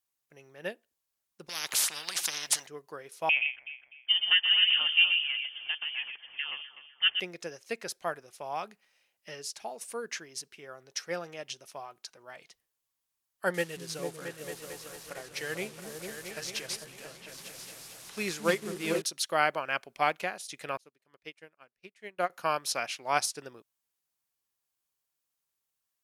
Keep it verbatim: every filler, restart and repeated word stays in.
Opening minute. The black slowly fades into a gray fog. Get to the thickest part of the fog as tall fir trees appear on the trailing edge of the fog to the right. Our minute is over, but our journey has just begun. Please rate, review, and subscribe on Apple Podcasts. You can also become a patron on patreon dot com slash lost in the movie.